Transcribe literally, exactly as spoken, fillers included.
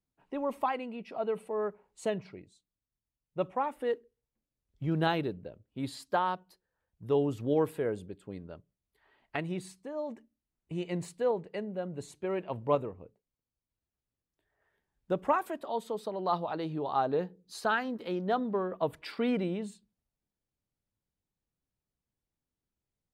They were fighting each other for centuries. The Prophet united them. He stopped those warfares between them. And he instilled, he instilled in them the spirit of brotherhood. The Prophet also sallallahu alaihi wasallam signed a number of treaties